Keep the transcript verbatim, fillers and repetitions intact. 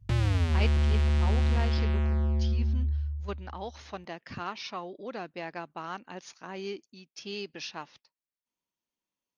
Weitgehend baugleiche Lokomotiven wurden auch von der Kaschau-Oderberger Bahn als Reihe I T beschafft.